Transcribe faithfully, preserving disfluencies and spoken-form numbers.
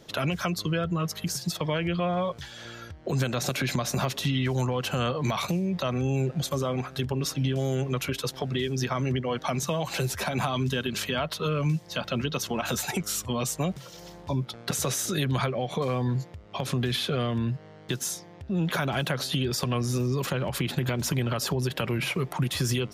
nicht anerkannt zu werden als Kriegsdienstverweigerer. Und wenn das natürlich massenhaft die jungen Leute machen, dann muss man sagen, hat die Bundesregierung natürlich das Problem, sie haben irgendwie neue Panzer und wenn sie keinen haben, der den fährt, ähm, ja, dann wird das wohl alles nichts, sowas, ne? Und dass das eben halt auch ähm, hoffentlich ähm, jetzt keine Eintagssiege ist, sondern vielleicht auch wirklich eine ganze Generation sich dadurch äh, politisiert,